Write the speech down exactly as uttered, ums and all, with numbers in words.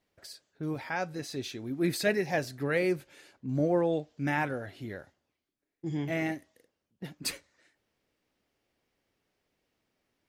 who have this issue. We, we've said it has grave moral matter here. Mm-hmm. And